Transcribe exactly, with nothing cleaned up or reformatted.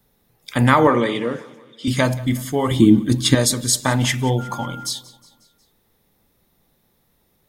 An hour later, he had before him a chest of Spanish gold coins.